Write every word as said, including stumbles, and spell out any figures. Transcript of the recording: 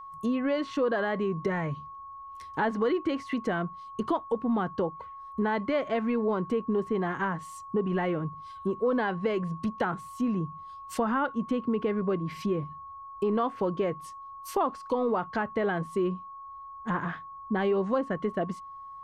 e raise shoulder that day die. As body take sweet am, e come open my talk. Na there everyone take know say na ass, no be lion. E own a vex, beat am silly for how e take make everybody fear. E not forget, fox come waka tell am say, ah ah, na your voice I take sabi.